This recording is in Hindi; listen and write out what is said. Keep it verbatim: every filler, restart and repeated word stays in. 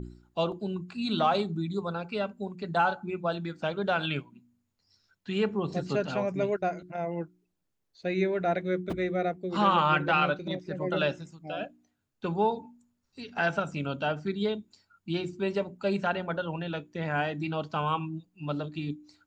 और उनकी लाइव वीडियो बना के आपको उनके डार्क वेब वाली वेबसाइट पे डालनी होगी। तो ये प्रोसेस अच्छा होता अच्छा है मतलब वो उसमें। हाँ वो सही है, वो डार्क वेब पे कई बार आपको वीडियोस हाँ हाँ अपलोड करनी डार्क होती है तो वेब से अपना टोटल मतलब एक्सेस होता हाँ है, तो वो ऐसा सीन होता है। फिर ये ये इस पे जब कई सारे मर्डर होने लगते हैं आए दिन और तमाम मतलब कि